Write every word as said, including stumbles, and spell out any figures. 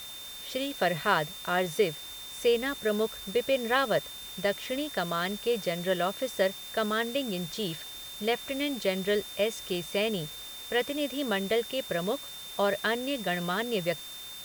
Shri Farhad Arziev, सेना प्रमुख बिपिन रावत, दक्षिणी कमान के general officer commanding in chief, lieutenant general S के सैनी, प्रतिनिधि मंडल के प्रमुख और अन्य गणमान्य व्यक्ति